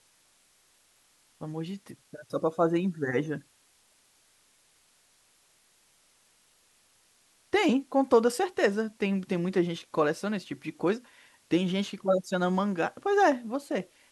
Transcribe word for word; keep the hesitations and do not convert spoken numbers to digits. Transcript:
Pelo amor de Deus. É só pra fazer inveja. Tem, com toda certeza. Tem, tem muita gente que coleciona esse tipo de coisa. Tem gente que coleciona mangá. Pois é, você.